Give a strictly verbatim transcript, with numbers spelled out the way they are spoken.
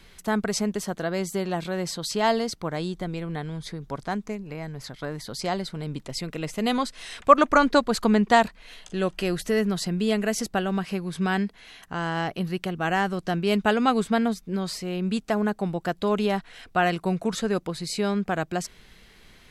Están presentes a través de las redes sociales, por ahí también un anuncio importante, lean nuestras redes sociales, una invitación que les tenemos. Por lo pronto, pues comentar lo que ustedes nos envían. Gracias Paloma G. Guzmán, a Enrique Alvarado también. Paloma Guzmán nos, nos invita a una convocatoria para el concurso de oposición para Plaza